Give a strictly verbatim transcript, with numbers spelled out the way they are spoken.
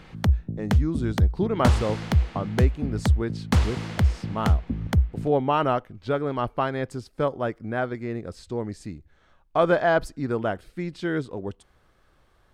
and users, including myself, are making the switch with a smile. Before Monarch, juggling my finances felt like navigating a stormy sea. Other apps either lacked features or were